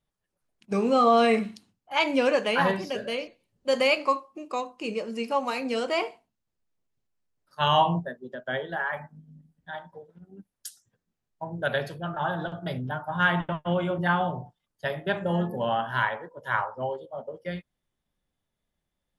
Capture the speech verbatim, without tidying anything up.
Đúng rồi. Anh nhớ đợt đấy à? Ai Thế đợt sợ- đấy, đợt đấy anh có có kỷ niệm gì không mà anh nhớ thế? Không, tại vì đợt đấy là anh anh cũng không, đợt đấy chúng nó nói là lớp mình đang có hai đôi yêu nhau, thì anh biết đôi À, của Hải với của Thảo rồi, chứ còn đôi kia